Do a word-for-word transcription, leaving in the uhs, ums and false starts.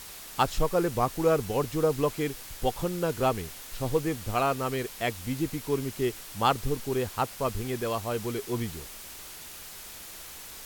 আজ সকালে বাঁকুড়ার বড়জোড়া ব্লকের পখন্না গ্রামে সহদেব ধাড়া নামের এক বিজেপি কর্মীকে মারধর করে হাত পা ভেঙে দেওয়া হয় বলে অভিযোগ